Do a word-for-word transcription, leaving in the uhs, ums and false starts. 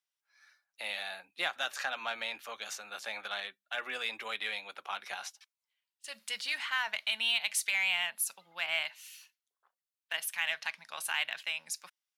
And yeah, that's kind of my main focus and the thing that I, I really enjoy doing with the podcast. So did you have any experience with this kind of technical side of things before?